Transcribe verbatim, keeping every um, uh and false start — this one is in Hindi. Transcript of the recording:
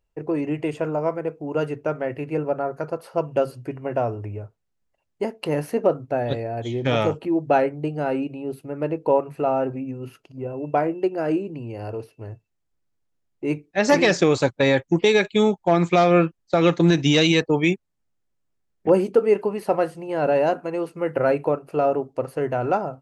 मेरे को इरिटेशन लगा, मैंने पूरा जितना मटेरियल बना रखा था सब डस्टबिन में डाल दिया। यार कैसे बनता है यार ये, अच्छा। मतलब कि वो बाइंडिंग आई नहीं उसमें, मैंने कॉर्नफ्लावर भी यूज किया, वो बाइंडिंग आई नहीं है यार उसमें। एक ऐसा क्रीम। कैसे हो सकता है यार, टूटेगा क्यों कॉर्नफ्लावर अगर तुमने दिया ही है तो भी। वही तो मेरे को भी समझ नहीं आ रहा यार, मैंने उसमें ड्राई कॉर्नफ्लावर ऊपर से डाला,